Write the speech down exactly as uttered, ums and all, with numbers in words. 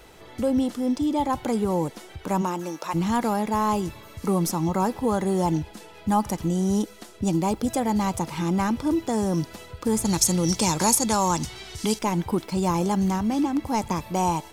โดยมีพื้นที่ได้รับประโยชน์ประมาณ หนึ่งพันห้าร้อย ไร่รวมสองร้อยครัวเรือนนอกจากนี้ยังได้พิจารณาจัดหาน้ำเพิ่มเติมเพื่อสนับสนุนแก่ราษฎรด้วยการขุดขยายลำน้ำแม่น้ำแควตากแดด